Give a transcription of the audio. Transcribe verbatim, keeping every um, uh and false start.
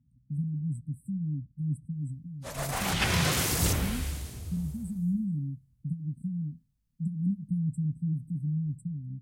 than it was before those cars are out. But it doesn't mean that we can't, that we're not going to improve given more time.